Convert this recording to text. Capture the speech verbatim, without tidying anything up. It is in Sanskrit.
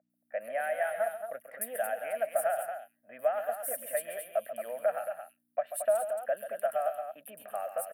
कन्यायाः पृथ्वीराजेन सह विवाहस्य विषये अभियोगः पश्चात् कल्पितः इति भासते।